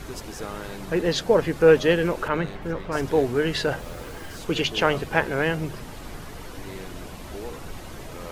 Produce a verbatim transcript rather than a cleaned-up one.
This design. There's quite a few birds here. They're not coming. They're not playing ball really. So we just change the pattern around.